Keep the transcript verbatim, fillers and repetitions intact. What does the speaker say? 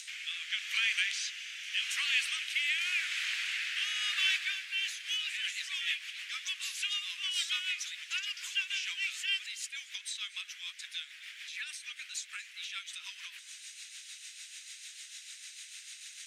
good play, this. He'll try his luck here. Oh, my goodness, what a strike. From so far out. Absolutely sensible. But he's still got so much work to do. Just look at the strength he shows to hold on.